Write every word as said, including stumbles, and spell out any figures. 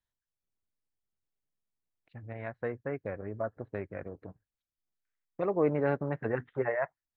अच्छा, नहीं यार, सही सही कह रहे हो, ये बात तो सही कह रहे हो तुम। चलो कोई नहीं, जैसे तुमने सजेस्ट किया यार।